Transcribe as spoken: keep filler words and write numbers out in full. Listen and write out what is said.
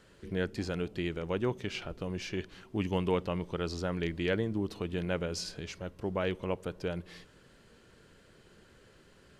tizenöt éve vagyok, és hát is úgy gondoltam, amikor ez az emlékdíj elindult, hogy nevez és megpróbáljuk alapvetően